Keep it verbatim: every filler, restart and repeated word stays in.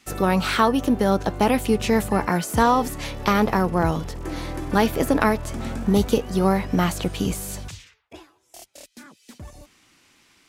exploring how we can build a better future for ourselves and our world. Life is an art. Make it your masterpiece.